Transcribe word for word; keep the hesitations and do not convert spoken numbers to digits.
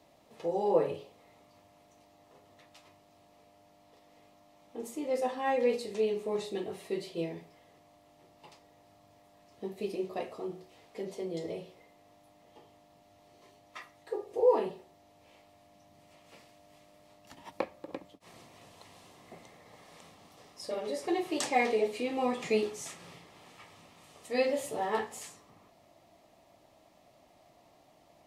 boy. And see, there's a high rate of reinforcement of food here. I'm feeding quite con continually. Good boy. So I'm just going to feed Herdy a few more treats through the slats.